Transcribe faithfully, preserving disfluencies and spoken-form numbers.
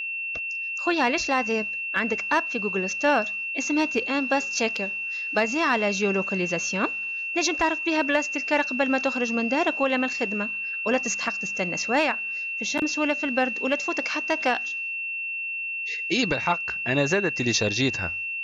خويا علاش العذاب؟ عندك اب في جوجل ستور اسمها تي ان باس تشيكر بازي على جيولوكاليزاسيون، نجم تعرف بيها بلاصة الكار قبل ما تخرج من دارك ولا من الخدمة، ولا تستحق تستنى سوايع في الشمس ولا في البرد ولا تفوتك حتى كار. ايه بالحق انا زادت اللي شارجيتها.